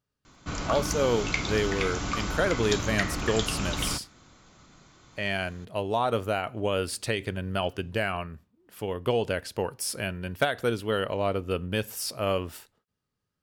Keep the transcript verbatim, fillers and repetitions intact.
Also, they were incredibly advanced goldsmiths, and a lot of that was taken and melted down for gold exports. And in fact, that is where a lot of the myths of